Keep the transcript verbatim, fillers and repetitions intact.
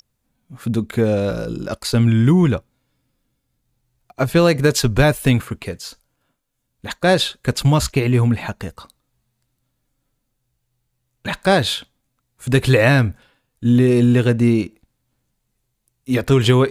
في دوك الأقسام الأولى. I feel like that's a bad thing for kids. لحقاش كتماسكي عليهم الحقيقة. لحقاش في داك العام اللي اللي غادي يعطيو الجوائز